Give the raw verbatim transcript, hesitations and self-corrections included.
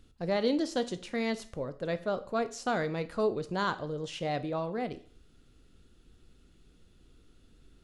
I got into such a transport that I felt quite sorry my coat was not a little shabby already.